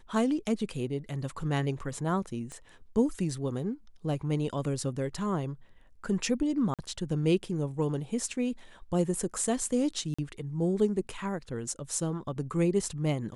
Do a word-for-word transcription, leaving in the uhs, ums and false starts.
Highly educated and of commanding personalities, both these women, like many others of their time, contributed much to the making of Roman history by the success they achieved in molding the characters of some of the greatest men